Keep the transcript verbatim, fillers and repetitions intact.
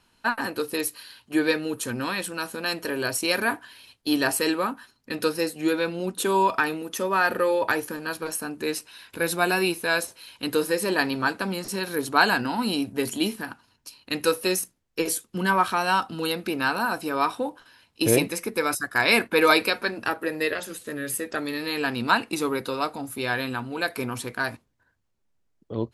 entonces llueve mucho, ¿no? Es una zona entre la sierra y la selva, entonces llueve mucho, hay mucho barro, hay zonas bastante resbaladizas, entonces el animal también se resbala, ¿no? Y desliza. Entonces es una bajada muy empinada hacia abajo y ¿Sí? sientes que te vas a caer, pero hay que apen- aprender a sostenerse también en el animal y sobre todo a confiar en la mula que no se cae.